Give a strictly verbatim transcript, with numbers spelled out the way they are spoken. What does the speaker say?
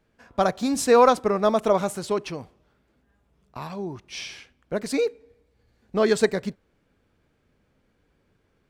para quince horas, pero nada más trabajaste ocho. ¡Auch! ¿Verdad que sí? No, yo sé que aquí